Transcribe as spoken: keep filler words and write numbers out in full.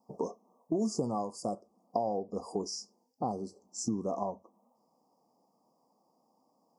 او شناسد آب خوش از شور آب.